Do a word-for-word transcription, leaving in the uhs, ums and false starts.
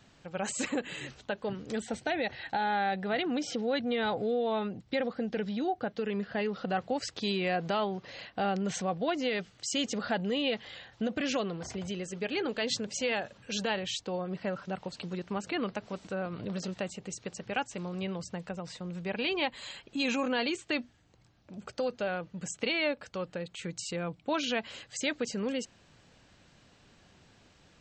раз в таком составе. Говорим мы сегодня о первых интервью, которые Михаил Ходорковский дал на «Свободе». Все эти выходные напряженно мы следили за Берлином. Конечно, все ждали, что Михаил Ходорковский будет в Москве, но так вот в результате этой спецоперации молниеносно оказался он в Берлине. И журналисты, кто-то быстрее, кто-то чуть позже, все потянулись